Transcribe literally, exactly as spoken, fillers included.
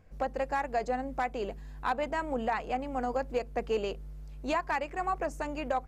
पत्रकार गजानन पाटील, आबेदा मुल्ला यांनी मनोगत व्यक्त केले। या कार्यक्रमाप्रसंगी डॉ